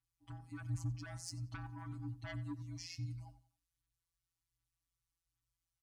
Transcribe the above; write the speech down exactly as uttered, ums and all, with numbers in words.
doveva rifugiarsi intorno alle montagne di Yoshino.